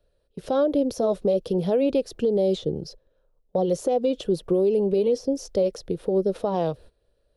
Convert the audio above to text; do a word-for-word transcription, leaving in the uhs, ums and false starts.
He found himself making hurried explanations, while a savage was broiling venison steaks before the fire.